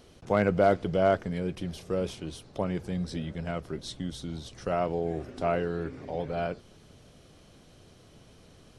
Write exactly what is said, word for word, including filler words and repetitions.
Playing a back-to-back and the other team's fresh, there's plenty of things that you can have for excuses, travel, tired, all that.